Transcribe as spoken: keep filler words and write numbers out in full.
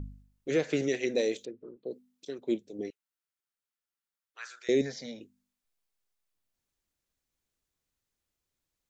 Eu já fiz minha renda extra, então tô tranquilo também. Mas o deles, assim,